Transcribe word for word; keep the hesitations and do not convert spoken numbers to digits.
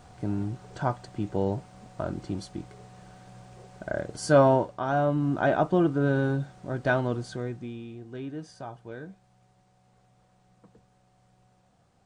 You can talk to people on TeamSpeak. Alright, so um, I uploaded the, or downloaded, sorry, the latest software.